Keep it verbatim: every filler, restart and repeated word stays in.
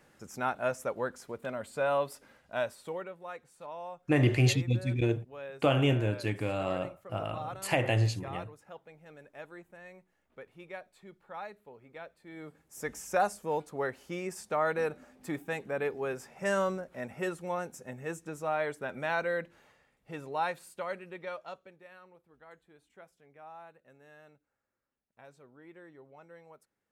It's not us that works within ourselves, uh, sort of like Saul. 那你平时的这个锻炼的这个呃菜单是什么样？ God was helping him in everything, but he got too prideful. He got too successful to where he started to think that it was him and his wants and his desires that mattered. His life started to go up and down with regard to his trust in God, and then as a reader, you're wondering what's